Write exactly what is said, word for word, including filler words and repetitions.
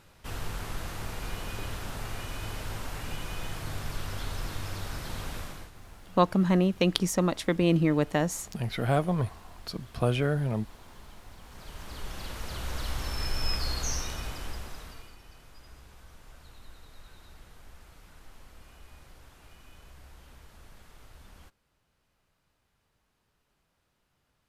Welcome, honey. Thank you so much for being here with us. Thanks for having me. It's a pleasure, and I'm